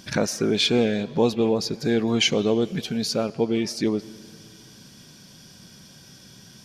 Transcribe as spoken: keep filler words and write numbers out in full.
خسته بشه باز به واسطه روح شادابت میتونی سرپا بایستی و